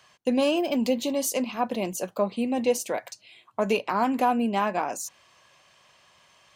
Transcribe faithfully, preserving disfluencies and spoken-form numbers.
The main indigenous inhabitants of Kohima District are the Angami Nagas.